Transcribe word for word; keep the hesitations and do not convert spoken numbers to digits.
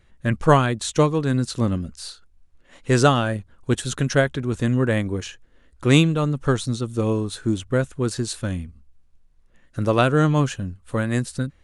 and pride struggled in its lineaments. His eye, which was contracted with inward anguish, gleamed on the persons of those whose breath was his fame. And the latter emotion, for an instant,